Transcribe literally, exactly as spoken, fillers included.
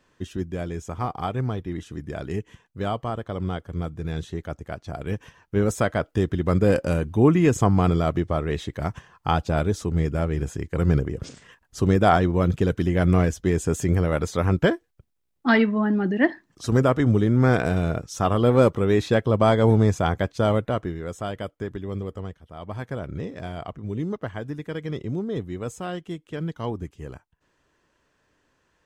විශ්වවිද්‍යාලයේ සහ ආර් එම් අයි ටී විශ්වවිද්‍යාලයේ ව්‍යාපාර කළමනාකරණ අධ්‍යයනංශයේ කතිකාචාර්ය ව්‍යවසායකත්වයේ පිළිබඳ ගෝලීය සම්මානලාභී පර්යේෂිකා ආචාර්ය සුමේදා වීරසේකර මෙනවිය. සුමේදා අයුබෝවන් කියලා පිළිගන්නවා එස් බී එස් සිංහල වැඩසටහනට. අයුබෝවන් මధుර. සුමේදා අපි මුලින්ම සරලව ප්‍රවේශයක් ලබා ගමු මේ සාකච්ඡාවට. අපි ව්‍යවසායකත්වයේ පිළිබඳව තමයි කතා බහ කරන්නේ. අපි මුලින්ම පැහැදිලි කරගෙන ඉමු මේ ව්‍යවසායකයෙක් කියන්නේ කවුද කියලා.